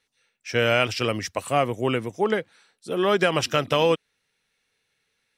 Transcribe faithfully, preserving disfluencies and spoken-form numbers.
של המשפחה וכו' וכו', זה לא יודע, משכנתאות.